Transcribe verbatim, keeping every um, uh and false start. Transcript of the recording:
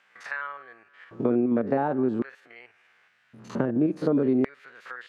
town, and when my dad was with me, I'd meet somebody new for the first